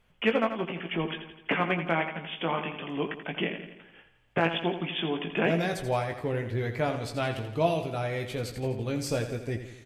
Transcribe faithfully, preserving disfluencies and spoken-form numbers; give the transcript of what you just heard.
given up looking for jobs, coming back and starting to look again. That's what we saw today. And that's why, according to economist Nigel Galt at I H S Global Insight, that the